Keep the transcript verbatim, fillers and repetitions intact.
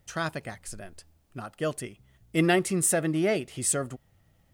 traffic accident, not guilty. In nineteen seventy-eight, he served